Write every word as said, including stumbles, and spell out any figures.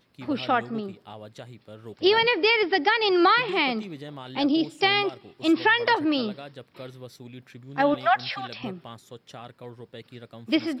who shot me. Even if there is a gun in my hand and he stands in front of me, I would not shoot him. This is